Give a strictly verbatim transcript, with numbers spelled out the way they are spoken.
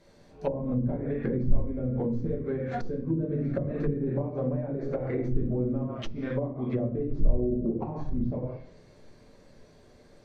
în care responsabilă în conserve, să includă medicamentele de bază, mai ales dacă este bolnav cineva cu diabet sau cu astm sau